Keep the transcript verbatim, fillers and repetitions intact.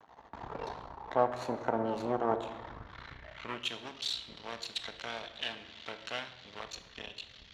Как синхронизировать Fruity Loops двадцать кей ка эм пэ ка двадцать пять.